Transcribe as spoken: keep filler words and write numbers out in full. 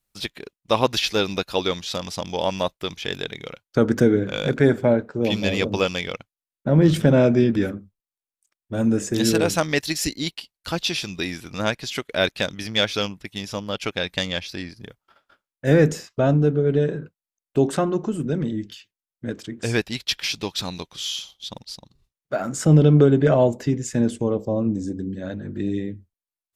Birazcık daha dışlarında kalıyormuş sanırsam bu anlattığım şeylere göre. Tabii tabii. Ee, Epey farklı Filmlerin onlardan. yapılarına göre. Ama hiç fena değil ya. Ben de Mesela seviyorum. sen Matrix'i ilk kaç yaşında izledin? Herkes çok erken, bizim yaşlarımızdaki insanlar çok erken yaşta izliyor. Evet, ben de böyle doksan dokuzdu değil mi ilk Matrix? Evet, ilk çıkışı doksan dokuz sanırsam. Ben sanırım böyle bir altı yedi sene sonra falan izledim yani. Bir